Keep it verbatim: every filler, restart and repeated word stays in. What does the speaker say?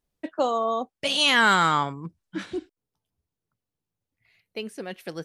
Cool. Bam. Thanks so much for listening.